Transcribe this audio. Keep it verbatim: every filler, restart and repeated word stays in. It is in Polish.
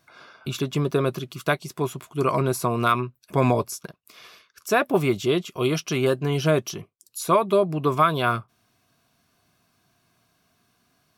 i śledzimy te metryki w taki sposób, w który one są nam pomocne. Chcę powiedzieć o jeszcze jednej rzeczy. Co do budowania